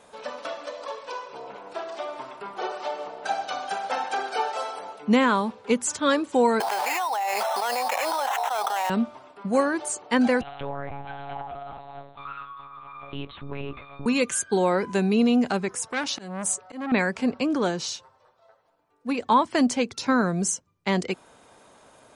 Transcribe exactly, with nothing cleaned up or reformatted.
Now, it's time for the V O A Learning English program, Words and Their Story. Each week, we explore the meaning of expressions in American English. We often take terms and